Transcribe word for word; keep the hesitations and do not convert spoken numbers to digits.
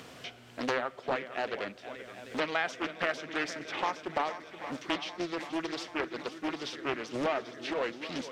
and they are quite evident. Then last week, Pastor Jason talked about and preached through the fruit of the Spirit, that the fruit of the Spirit is love, joy, peace,